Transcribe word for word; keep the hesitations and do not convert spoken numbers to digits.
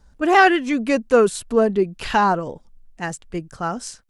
"But how did you get those splendid cattle?" asked Big Klaus.